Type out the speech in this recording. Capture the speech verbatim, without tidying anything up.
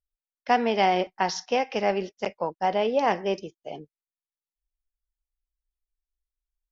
Kamera askeak erabiltzeko garaia ageri zen.